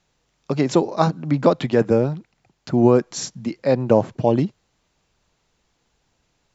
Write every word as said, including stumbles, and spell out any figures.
Okay, so uh, we got together towards the end of poly.